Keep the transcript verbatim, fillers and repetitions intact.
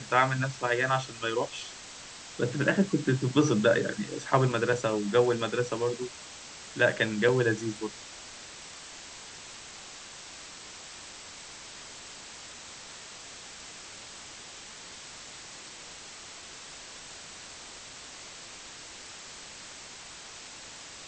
كنت عامل نفسي عيان عشان ما يروحش. بس في الاخر كنت بتتبسط بقى، يعني اصحاب المدرسه وجو المدرسه برضو. لا كان جو لذيذ برضو.